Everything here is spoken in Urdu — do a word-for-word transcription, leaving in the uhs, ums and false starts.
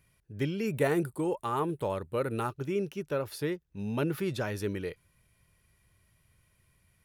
دلی گینگ کو عام طور پر ناقدین کی طرف سے منفی جائزے ملے۔